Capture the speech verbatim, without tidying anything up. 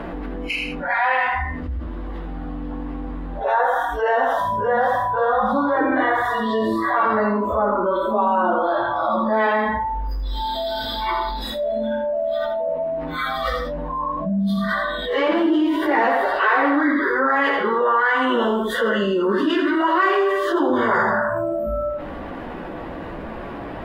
That's, that's, that's those are the messages coming from the Father, okay? Then he says, I regret lying to you. He lied to her.